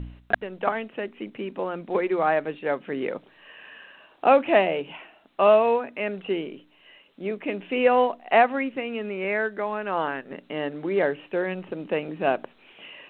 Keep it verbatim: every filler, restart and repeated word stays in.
and darn sexy people, and boy, do I have a show for you. Okay, O M G. You can feel everything in the air going on, and we are stirring some things up.